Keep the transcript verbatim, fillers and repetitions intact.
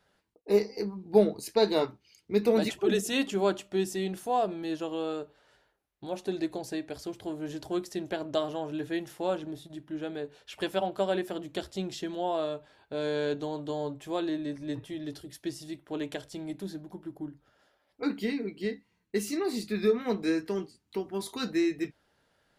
Et, et bon, c'est pas grave. Mais t'en Bah, dis tu peux quoi? l'essayer, tu vois, tu peux essayer une fois, mais genre, euh, moi je te le déconseille perso. Je trouve, j'ai trouvé que c'était une perte d'argent. Je l'ai fait une fois, je me suis dit plus jamais. Je préfère encore aller faire du karting chez moi, euh, euh, dans, dans, tu vois, les, les, les, tu- les trucs spécifiques pour les kartings et tout, c'est beaucoup plus cool. Ok, ok. Et sinon, si je te demande, t'en, t'en penses quoi des, des